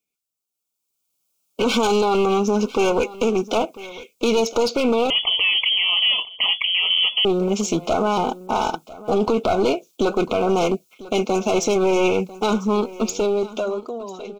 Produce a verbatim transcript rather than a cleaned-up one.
Ajá, no, no, no, no se puede we- evitar. Y después primero necesitaba a un culpable, lo culparon a él. Entonces ahí se ve, ajá, se ve todo como el